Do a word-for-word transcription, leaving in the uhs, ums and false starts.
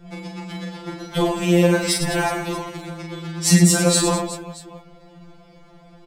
Non mi era disperato, senza la sua